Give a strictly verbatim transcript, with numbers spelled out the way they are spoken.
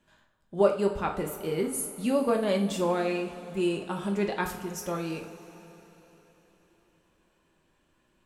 what your purpose is, you're going to enjoy the one hundred African Story